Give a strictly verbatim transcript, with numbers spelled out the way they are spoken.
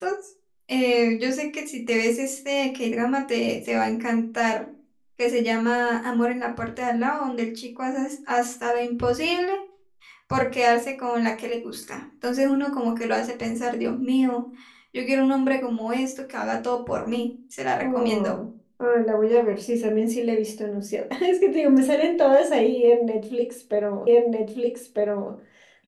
Entonces, eh, yo sé que si te ves este K-drama te, te va a encantar, que se llama Amor en la puerta de al lado, donde el chico hace hasta lo imposible por quedarse con la que le gusta. Entonces uno como que lo hace pensar, Dios mío, yo quiero un hombre como esto que haga todo por mí. Se la recomiendo. Oh, ah, la voy a ver, sí, también sí la he visto anunciada. Es que te digo, me salen todas ahí en Netflix, pero, en Netflix, pero